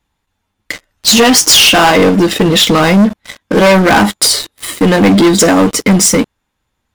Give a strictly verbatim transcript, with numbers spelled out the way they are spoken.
Just shy of the finish line, the raft finale gives out and sinks.